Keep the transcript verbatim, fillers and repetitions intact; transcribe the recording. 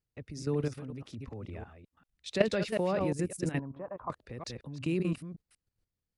Episode von Wikipedia. Stellt euch vor, ihr sitzt in einem Jet-Cockpit der Umgebung